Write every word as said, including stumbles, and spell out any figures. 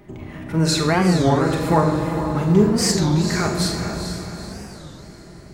from the surrounding water to form minute stony cups.